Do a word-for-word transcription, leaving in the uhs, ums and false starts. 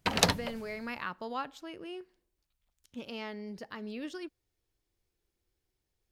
I've been wearing my Apple Watch lately, and I'm usually